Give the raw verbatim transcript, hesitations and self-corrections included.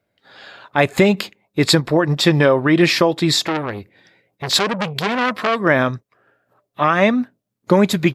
I think it's important to know Rita Schulte's story. And so to begin our program, I'm going to begin